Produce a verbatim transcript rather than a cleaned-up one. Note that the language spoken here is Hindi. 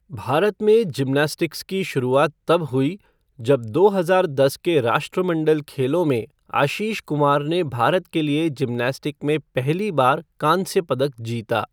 भारत में जिम्नास्टिक्स की शुरुआत तब हुई जब दो हजार दस के राष्ट्रमंडल खेलों में आशीष कुमार ने भारत के लिए जिम्नास्टिक में पहली बार कांस्य पदक जीता।